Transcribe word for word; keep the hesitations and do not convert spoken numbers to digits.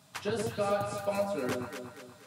Just got sponsored.